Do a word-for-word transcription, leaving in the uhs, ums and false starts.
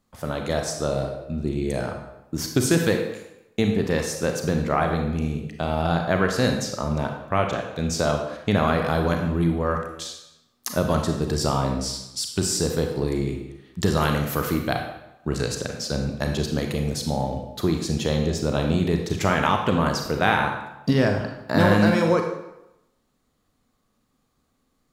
And I guess the the, uh, the specific impetus that's been driving me uh, ever since on that project. And so, you know, I, I went and reworked a bunch of the designs, specifically designing for feedback resistance and, and just making the small tweaks and changes that I needed to try and optimize for that. Yeah. And no, I mean, what